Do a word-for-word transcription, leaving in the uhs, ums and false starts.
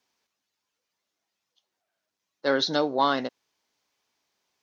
There is no wine